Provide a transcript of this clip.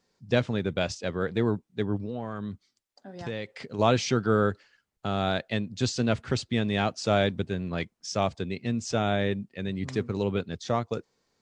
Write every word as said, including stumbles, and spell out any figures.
definitely the best ever. They were, they were warm, oh, yeah. thick, a lot of sugar, uh, and just enough crispy on the outside, but then like soft on the inside. And then you mm. dip it a little bit in the chocolate